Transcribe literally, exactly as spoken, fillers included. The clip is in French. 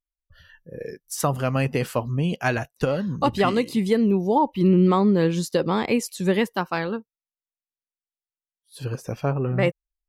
Euh, sans vraiment être informé à la tonne. Ah, oh, puis il y en a qui viennent nous voir puis nous demandent justement « Hey, c'est-tu vrai cette affaire-là? » C'est-tu vrai cette affaire-là? Ben,